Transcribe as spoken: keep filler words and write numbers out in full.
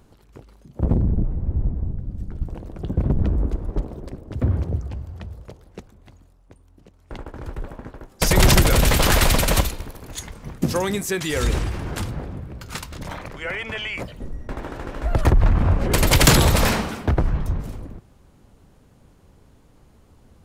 Throwing incendiary. We are in the lead.